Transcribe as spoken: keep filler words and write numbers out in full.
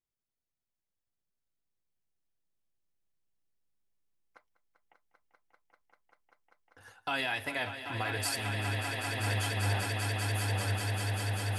Oh yeah, I think I might have seen you mention that before.